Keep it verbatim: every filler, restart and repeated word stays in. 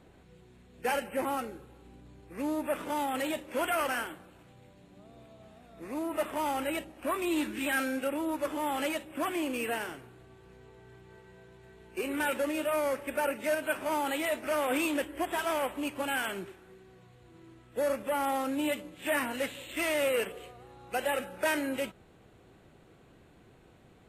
در جهان رو به خانه تو دارند، رو به خانه تو میزیند و رو به خانه تو میمیرند. این مردمی را که بر گرد خانه ابراهیم تو طواف میکنند قربانی جهل شرک و در بند